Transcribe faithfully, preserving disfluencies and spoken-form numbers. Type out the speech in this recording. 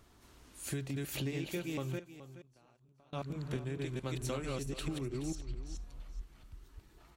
Für die Pflege von Daten benötigt man solche Tools.